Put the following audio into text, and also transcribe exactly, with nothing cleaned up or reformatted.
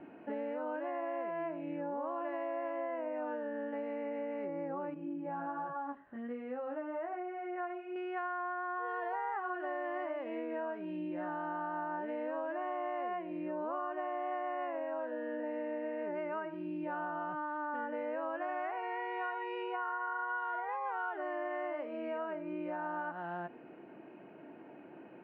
ole ole ole ole oia le ole oia le ole oia le ole ole ole oia le ole oia le ole oia